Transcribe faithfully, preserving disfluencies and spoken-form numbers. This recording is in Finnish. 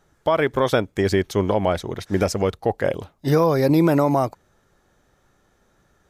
pari prosenttia siitä sun omaisuudesta, mitä sä voit kokeilla. Joo, ja nimenomaan